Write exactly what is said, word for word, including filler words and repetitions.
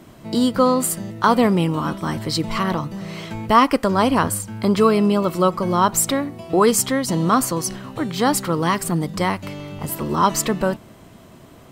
eagles, other marine wildlife as you paddle. Back at the lighthouse, enjoy a meal of local lobster, oysters, and mussels, or just relax on the deck as the lobster boat